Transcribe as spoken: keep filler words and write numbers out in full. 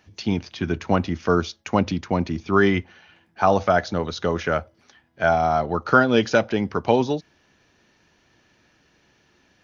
eighteenth to the twenty-first, twenty twenty-three, Halifax, Nova Scotia. Uh, we're currently accepting proposals.